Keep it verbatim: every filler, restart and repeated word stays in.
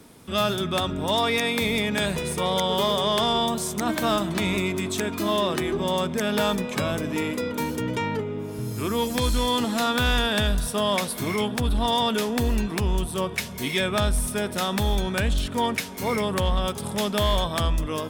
قلبم پای این احساس، نفهمیدی چه کاری با دلم کردی. دروغ بود اون همه احساس، دروغ بود حال اون روزا. دیگه بسته تمومش کن، برو راحت خدا همراه.